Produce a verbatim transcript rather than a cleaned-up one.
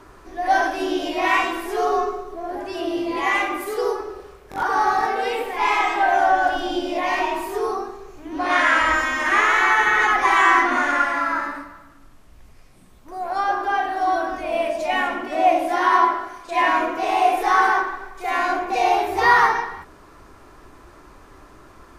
Roti and soup, roti and soup. All is well, roti and soup. Madama. Conto conte c'è un tesoro, c'è un tesoro, c'è un tesoro.